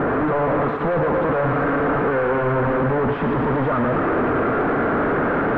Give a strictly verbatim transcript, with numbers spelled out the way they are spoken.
słowo, które było dzisiaj tu powiedziane.